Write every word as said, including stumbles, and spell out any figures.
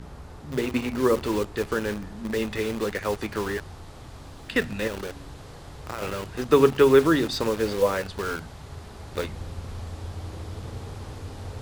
maybe he grew up to look different and maintained, like, a healthy career. Kid nailed it. I don't know. His, the delivery of some of his lines were, like,